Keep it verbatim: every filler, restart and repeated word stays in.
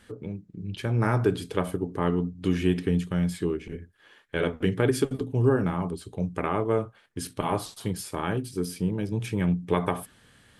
Não, não tinha nada de tráfego pago do jeito que a gente conhece hoje. Era bem parecido com jornal. Você comprava espaço em sites, assim, mas não tinha uma plataforma